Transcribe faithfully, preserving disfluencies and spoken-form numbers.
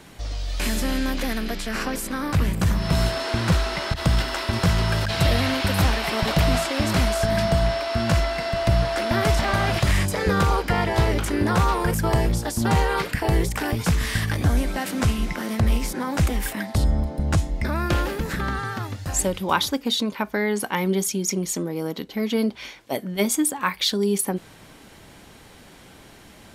Hands are in my denim, but your heart's not with them. Tearing at the thought of all the pieces missing. And I try to know better, to know it's worse. I swear I'm cursed, cause I know you're bad for me, but it makes no difference. So to wash the cushion covers, I'm just using some regular detergent, but this is actually some